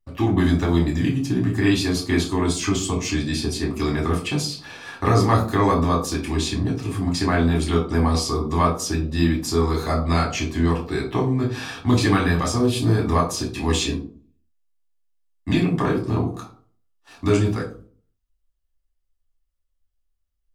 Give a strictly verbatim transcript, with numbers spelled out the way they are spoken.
турбовинтовыми двигателями, крейсерская скорость шестьсот шестьдесят семь километров в час, размах крыла двадцать восемь метров, максимальная взлетная масса двадцать девять целых одна четвертая тонны, максимальная посадочная двадцать восемь. Миром правит наука. Даже не так.